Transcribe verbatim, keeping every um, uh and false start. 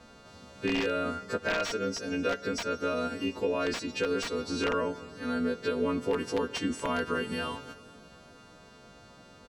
the uh, capacitance and inductance have uh, equalized each other, so it's zero, and I'm at uh, one forty-four point two five right now.